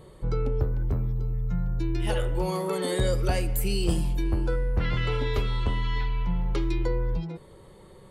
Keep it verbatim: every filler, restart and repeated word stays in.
Had to go and run it up like T.